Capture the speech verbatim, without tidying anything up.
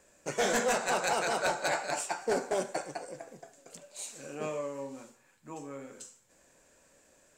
Rồi, đúng rồi.